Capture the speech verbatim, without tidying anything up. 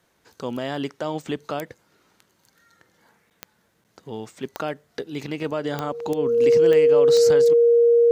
तो मैं यहाँ लिखता हूँ फ्लिपकार्ट। तो फ्लिपकार्ट लिखने के बाद यहाँ आपको लिखने लगेगा और सर्च